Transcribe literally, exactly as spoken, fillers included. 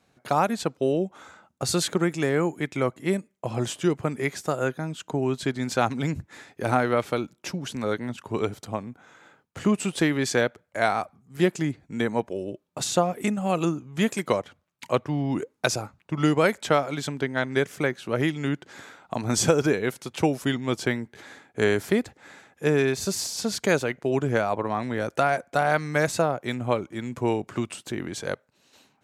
gratis at bruge, og så skal du ikke lave et login og holde styr på en ekstra adgangskode til din samling. Jeg har i hvert fald tusind adgangskoder efterhånden. Pluto T V's app er virkelig nem at bruge, og så er indholdet virkelig godt. Og du, altså, du løber ikke tør, ligesom dengang Netflix var helt nyt, og man sad der efter to film og tænkte, øh, fedt, øh, så, så skal jeg så ikke bruge det her abonnement mere. Der, der er masser af indhold inde på Pluto T V's app.